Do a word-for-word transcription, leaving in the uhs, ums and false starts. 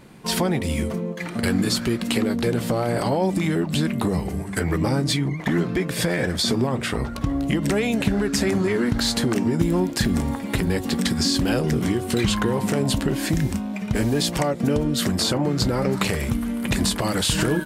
It's funny to you, and this bit can identify all the herbs that grow and reminds you you're a big fan of cilantro. Your brain can retain lyrics to a really old tune connected to the smell of your first girlfriend's perfume. And this part knows when someone's not okay, can spot a stroke